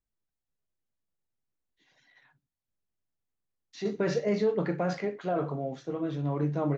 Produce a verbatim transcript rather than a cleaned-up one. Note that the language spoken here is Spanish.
Sí, pues ellos, lo que pasa es que, claro, como usted lo mencionó ahorita, hombre,